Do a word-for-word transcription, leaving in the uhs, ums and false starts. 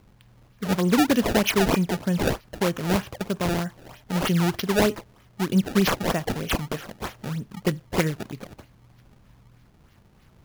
You have a little bit of saturation difference toward the left of the bar, and as you move to the right, you increase the saturation difference. And there's what you get.